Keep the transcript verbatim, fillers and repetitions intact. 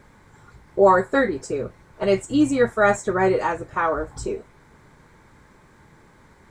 or thirty-two, and it's easier for us to write it as a power of two.